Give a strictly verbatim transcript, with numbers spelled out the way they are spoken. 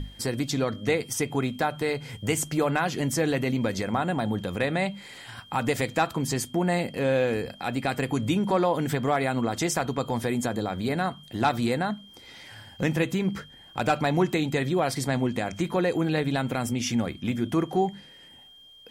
serviciilor de securitate, de spionaj în țările de limbă germană mai multă vreme. A defectat, cum se spune, adică a trecut dincolo în februarie anul acesta, după conferința de la Viena, la Viena. Între timp a dat mai multe interviuri, a scris mai multe articole, unele vi le-am transmis și noi. Liviu Turcu,